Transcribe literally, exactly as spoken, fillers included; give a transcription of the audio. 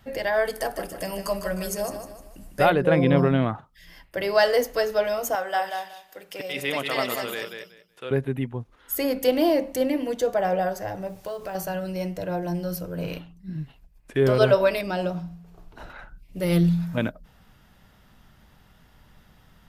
retirar ahorita porque tengo un compromiso, Dale, tranqui, no hay pero, problema. pero igual después volvemos a hablar porque Y está seguimos charlando sobre, interesante. sobre este tipo. Sí, tiene, tiene mucho para hablar, o sea, me puedo pasar un día entero hablando sobre Sí, es todo lo verdad. bueno y malo de él. Bueno,